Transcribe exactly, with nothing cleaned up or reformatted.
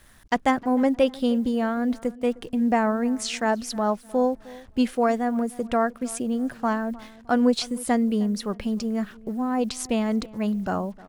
At that moment they came beyond the thick embowering shrubs, while full before them was the dark receding cloud on which the sunbeams were painting a wide-spanned rainbow.